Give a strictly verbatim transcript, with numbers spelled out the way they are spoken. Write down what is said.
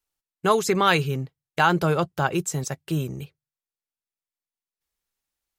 nousi maihin ja antoi ottaa itsensä kiinni.